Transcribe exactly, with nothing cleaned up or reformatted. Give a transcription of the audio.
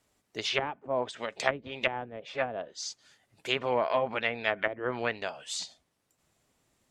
The shop folks were taking down the shutters, and people were opening their bedroom windows.